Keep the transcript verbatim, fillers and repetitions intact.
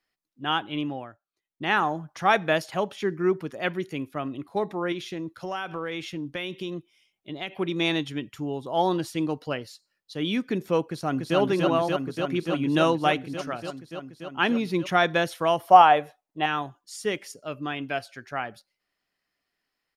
Not anymore. Now, TribeVest helps your group with everything from incorporation, collaboration, banking, and equity management tools all in a single place. So you can focus on building wealth with the people you know, like, and trust. I'm using TribeVest for all five, now six of my investor tribes.